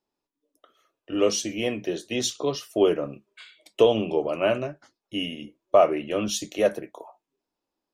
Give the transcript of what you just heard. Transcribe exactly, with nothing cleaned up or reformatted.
Los siguientes discos fueron "Tongo Banana" y "Pabellón Psiquiátrico".